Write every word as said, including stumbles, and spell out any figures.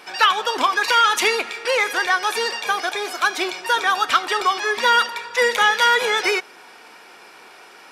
赵总统的杀气，列子两个心，造得彼此寒气，怎料我唐九壮之家，只在那野地。